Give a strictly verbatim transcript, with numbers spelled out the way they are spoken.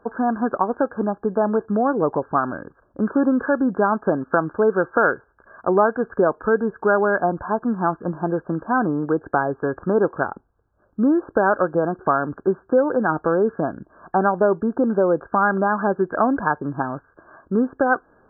Tram has also connected them with more local farmers, including Kirby Johnson from Flavor First, a larger-scale produce grower and packing house in Henderson County which buys their tomato crop. New Sprout Organic Farms is still in operation, and although Beacon Village Farm now has its own packing house, New Sprout